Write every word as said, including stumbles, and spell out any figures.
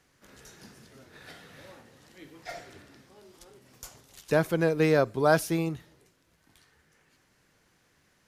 Definitely a blessing.